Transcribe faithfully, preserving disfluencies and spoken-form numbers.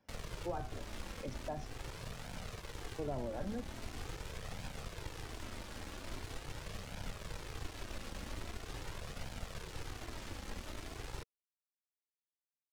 cuatro. ¿Estás colaborando?